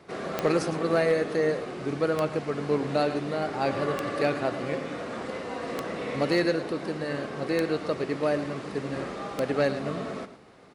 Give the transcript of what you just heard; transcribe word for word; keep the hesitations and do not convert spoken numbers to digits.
പഠന സമ്പ്രദായത്തെ ദുർബലമാക്കപ്പെടുമ്പോൾ ഉണ്ടാകുന്ന ആഘാത പ്രത്യാഘാതങ്ങൾ മതേതരത്വത്തിന് മതേതരത്വ പരിപാലനത്തിന് പരിപാലനം